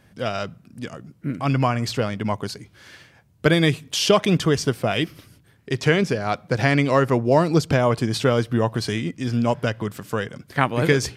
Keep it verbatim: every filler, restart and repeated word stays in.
uh, you know, mm. undermining Australian democracy. But in a shocking twist of fate, it turns out that handing over warrantless power to Australia's bureaucracy is not that good for freedom. Can't believe because it.